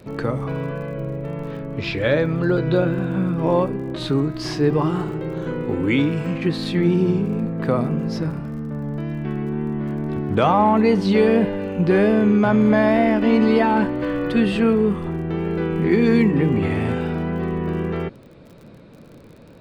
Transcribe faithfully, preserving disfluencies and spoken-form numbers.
car j'aime l'odeur au-dessous de ses bras. Oui, je suis comme ça. Dans les yeux de ma mère, il y a toujours une lumière.